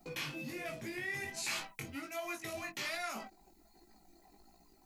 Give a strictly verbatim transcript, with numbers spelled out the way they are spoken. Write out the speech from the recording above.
Yeah, bitch, you know it's going down.